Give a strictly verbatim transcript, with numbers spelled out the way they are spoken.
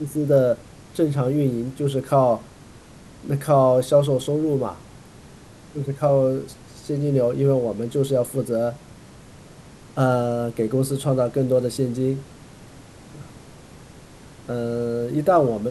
公司的正常运营就是靠那靠销售收入嘛，就是靠现金流，因为我们就是要负责呃给公司创造更多的现金。呃，一旦我们